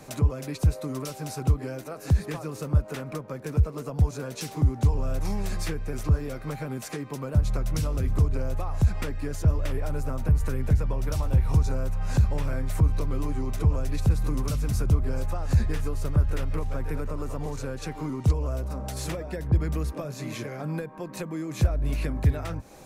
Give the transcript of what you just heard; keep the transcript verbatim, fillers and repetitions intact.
Dole, když cestuju, vracím se do get. Jezdil jsem metrem, propek, teď letadle za moře, čekuju dolet. Svět je zlej jak mechanický pomeranč, tak mi nalej godet. Pek je z L A a neznám ten strain, tak zabal grama nech hořet. Oheň, furt to miluju dole, když cestuju, vracím se do get. Jezdil jsem metrem, propek, teď letadle za moře, čekuju dolet. Svek jak kdyby byl z Paříže a nepotřebuju žádný chemky na an...